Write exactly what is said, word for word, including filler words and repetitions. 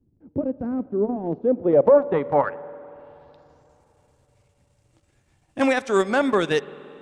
But it's, after all, simply a birthday party. And we have to remember that